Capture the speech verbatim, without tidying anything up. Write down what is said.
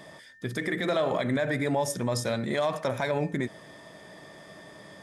تفتكري كده لو اجنبي جه مصر مثلا، ايه اكتر حاجه ممكن